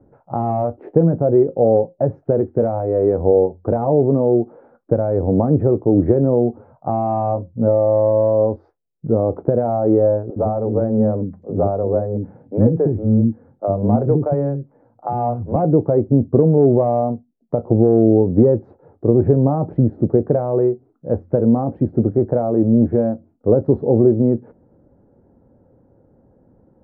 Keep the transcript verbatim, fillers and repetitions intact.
A čteme tady o Ester, která je jeho královnou, která je jeho manželkou, ženou a která je zároveň, zároveň neteří Mardokaje. A Mardokaj k ní promlouvá takovou věc, protože má přístup ke králi, Ester má přístup ke králi, může lecos ovlivnit.